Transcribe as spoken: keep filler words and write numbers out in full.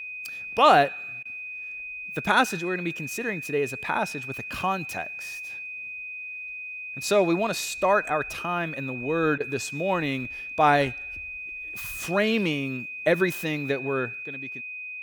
But the passage we're going to be considering today is a passage with a context. And so we want to start our time in the Word this morning by framing everything that we're going to be considering.